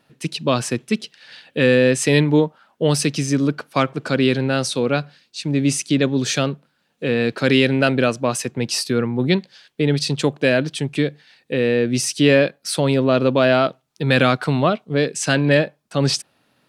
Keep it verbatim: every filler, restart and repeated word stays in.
bahsettik. Ee, senin bu on sekiz yıllık farklı kariyerinden sonra şimdi viskiyle buluşan e, kariyerinden biraz bahsetmek istiyorum bugün. Benim için çok değerli çünkü e, viskiye son yıllarda bayağı merakım var ve seninle tanıştık.